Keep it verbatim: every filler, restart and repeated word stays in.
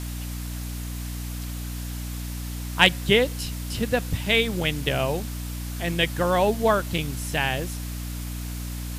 I get to the pay window, and the girl working says,